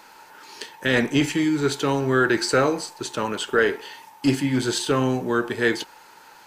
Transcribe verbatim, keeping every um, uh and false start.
And if you use a stone where it excels, the stone is great. If you use a stone where it behaves